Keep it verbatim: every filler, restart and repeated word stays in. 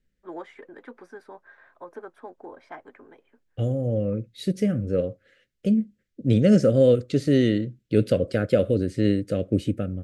螺旋的，就不是说哦这个错过下一个就没了。哦，是这样子哦。哎，你那个时候就是有找家教或者是找补习班吗？